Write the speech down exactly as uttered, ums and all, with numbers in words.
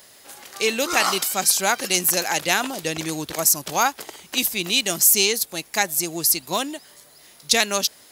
Et l'autre athlète fast track, Denzel Adam, dans le numéro trois cent trois, il finit dans seize virgule quatre zéro secondes. Janosch